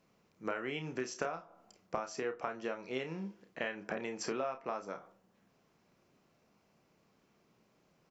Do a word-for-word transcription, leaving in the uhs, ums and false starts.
Marine Vista, Pasir Panjang Inn, and Peninsula Plaza.